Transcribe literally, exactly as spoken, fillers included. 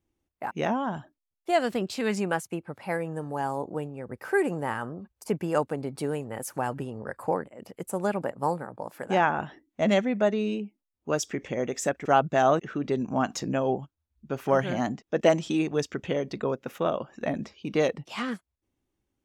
Yeah. Yeah. The other thing, too, is you must be preparing them well when you're recruiting them to be open to doing this while being recorded. It's a little bit vulnerable for them. Yeah. And everybody was prepared except Rob Bell, who didn't want to know beforehand. Mm-hmm. But then he was prepared to go with the flow, and he did. Yeah.